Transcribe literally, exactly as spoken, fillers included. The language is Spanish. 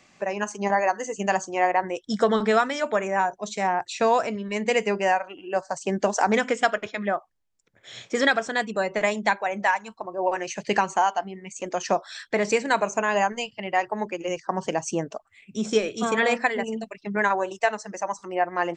pero hay una señora grande, se sienta la señora grande. Y como que va medio por edad. O sea, yo en mi mente le tengo que dar los asientos, a menos que sea, por ejemplo, si es una persona tipo de treinta, cuarenta años, como que bueno, y yo estoy cansada, también me siento yo. Pero si es una persona grande, en general, como que le dejamos el asiento. Y si, y si no le Ah, dejan el ok. asiento, por ejemplo, a una abuelita, nos empezamos a mirar mal.